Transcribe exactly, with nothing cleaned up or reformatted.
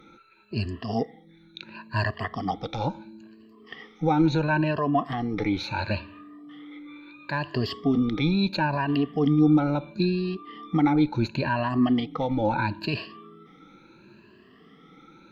Entuk arep takon apa to? Wangsulane Rama Andrisareh. Kados pundi caranipun nyumelepi menawi Gusti Allah menika maha acih?